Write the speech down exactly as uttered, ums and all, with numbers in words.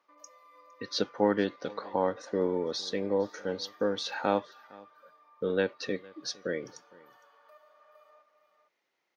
It supported the car through a single transverse half-elliptic spring.